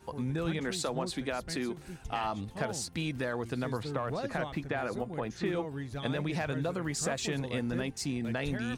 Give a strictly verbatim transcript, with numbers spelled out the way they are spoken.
a million or so once we got up to um, kind of speed there with the number of starts. It kind of peaked out at one point two, and then we had another recession in the nineteen ninety